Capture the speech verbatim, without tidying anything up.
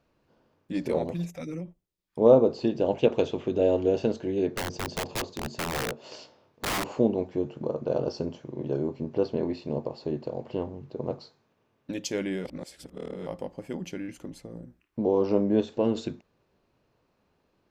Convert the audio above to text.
Il était C'était rempli le stade alors? Ouais, bah tu sais, il était rempli après, sauf le derrière de la scène, parce que lui, il avait pas une scène centrale, c'était une scène euh, au fond, donc euh, tout, bah, derrière la scène, tu- il n'y avait aucune place, mais oui, sinon, à part ça, il était rempli, hein, il était au max. Et tu es allé. euh, Non, c'est que ça- euh, rapport préféré ou tu y allais juste comme ça? Ouais. Bon, j'aime bien, c'est pas, c'est